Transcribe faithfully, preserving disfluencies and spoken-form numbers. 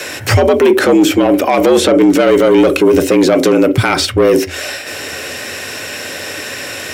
probably comes from, I've also been very, very lucky with the things I've done in the past with